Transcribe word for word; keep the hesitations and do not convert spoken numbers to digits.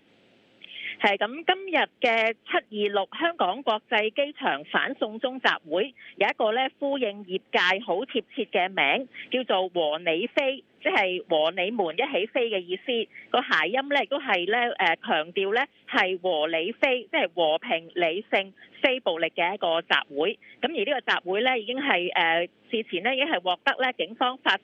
係咁，今日嘅七二六香港國際機場反送中集會有一個咧呼應業界好貼切嘅名，叫做和你飛，即係和你們一起飛嘅意思。個諧音咧都係咧誒強調咧係和理非，即係和平理性非暴力嘅一個集會。咁而呢個集會咧已經係誒事前咧已經係獲得咧警方發